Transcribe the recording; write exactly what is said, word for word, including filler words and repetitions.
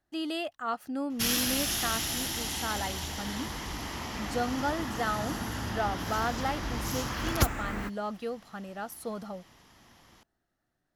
तितलीले आफ्नो मिल्ने साथी उषालाई भनिन्, जङ्गल जाऔँ र बाघलाई उसले किन पानी लग्यो भनेर सोधौँ।